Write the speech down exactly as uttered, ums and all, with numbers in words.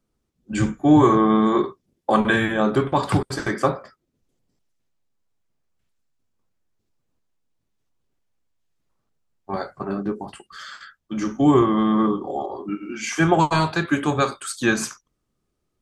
Du coup, euh, on est à deux partout, c'est exact. Ouais, on est à deux partout. Du coup, euh, on- je vais m'orienter plutôt vers tout ce qui est